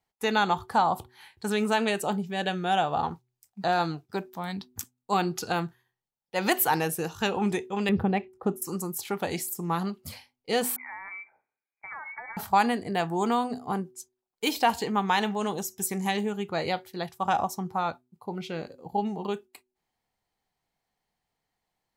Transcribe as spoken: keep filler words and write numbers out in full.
den er noch kauft. Deswegen sagen wir jetzt auch nicht, wer der Mörder war. Ähm, Good point. Und ähm, der Witz an der Sache, um, die, um den Connect kurz zu unseren Stripper-Ichs zu machen, ist eine Freundin in der Wohnung und ich dachte immer, meine Wohnung ist ein bisschen hellhörig, weil ihr habt vielleicht vorher auch so ein paar komische Rumrück